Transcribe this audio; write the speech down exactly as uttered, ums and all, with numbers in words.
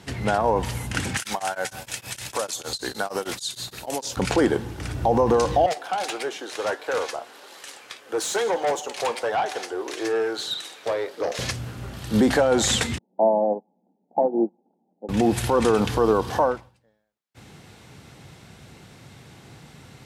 now of my presidency, now that it's almost completed, although there are all kinds of issues that I care about. The single most important thing I can do is play golf. Because our parties have moved further and further apart.